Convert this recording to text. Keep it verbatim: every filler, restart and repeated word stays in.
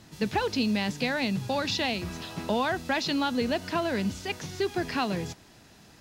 The Protein Mascara in four shades, or Fresh and Lovely Lip Color in six super colors.